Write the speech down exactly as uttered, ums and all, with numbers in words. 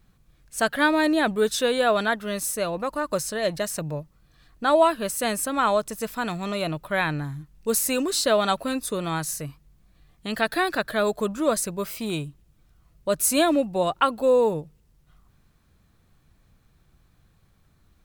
Sakraman ne aburokyire yi a wɔn adwene sɛ wɔbɛkɔ akɔsra agya sɛbɔ na wɔhwɛ sɛ nsɛm a wɔtete fa ne ho no yɛ nokorɛ anaa. Wosii mu hyɛ wɔn akwantuo no ase. Nkakrankakra wokoduruu ɔsɛbɔ fie. Wɔteɛɛ mu bɔɔ agoo.